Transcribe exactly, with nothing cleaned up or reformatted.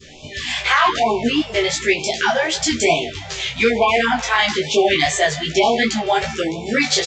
How are we ministering to others today? You're right on time to join us as we delve into one of the richest